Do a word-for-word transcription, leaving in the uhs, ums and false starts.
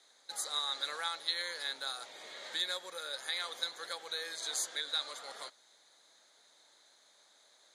Um, and around here, and uh, being able to hang out with him for a couple of days just made it that much more comfortable.